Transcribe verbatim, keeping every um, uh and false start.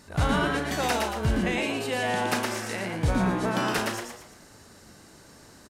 Undercover angels stand by my